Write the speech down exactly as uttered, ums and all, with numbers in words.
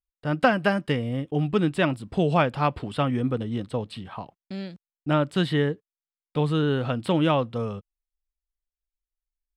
但但但等我们不能这样子破坏他谱上原本的演奏记号。嗯，那这些都是很重要的